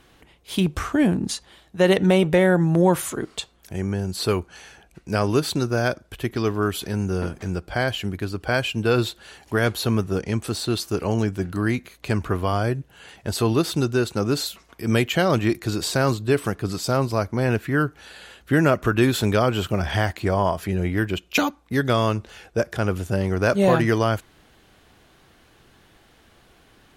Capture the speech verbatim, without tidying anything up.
He prunes that it may bear more fruit. Amen. So now listen to that particular verse in the in the Passion, because the Passion does grab some of the emphasis that only the Greek can provide. And so listen to this. Now this, it may challenge you because it sounds different, because it sounds like, man, if you're if you're not producing, God's just going to hack you off. You know, you're just chop, you're gone, that kind of a thing, or that yeah. part of your life.